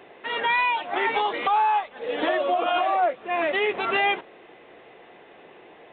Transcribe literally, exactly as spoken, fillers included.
People fight! People fight! Need the damn